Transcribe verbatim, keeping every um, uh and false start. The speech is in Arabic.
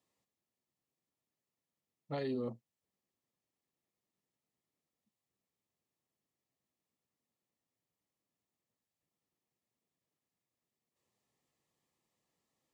ايوه.